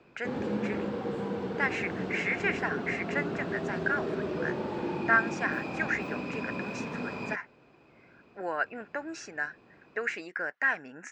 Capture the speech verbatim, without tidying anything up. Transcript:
真理之理，但是实质上是真正的在告诉你们，当下就是有这个东西存在。我用东西呢，都是一个代名词。